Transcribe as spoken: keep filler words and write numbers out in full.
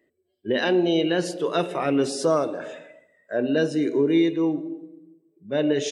لأني لست أفعل الصالح الذي أريد بل